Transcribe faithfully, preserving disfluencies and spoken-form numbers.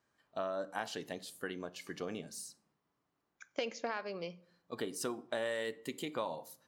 Uh, Ashley, thanks very much for joining us. Thanks for having me. Okay, so uh, to kick off,